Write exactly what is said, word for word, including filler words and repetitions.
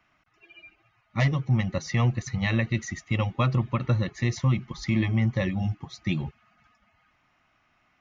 Hay documentación que señala que existieron cuatro puertas de acceso y posiblemente algún postigo.